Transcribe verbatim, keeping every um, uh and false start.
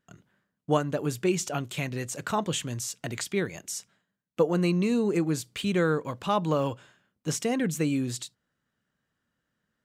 one that was based on candidates' accomplishments and experience. But when they knew it was Peter or Pablo, the standards they used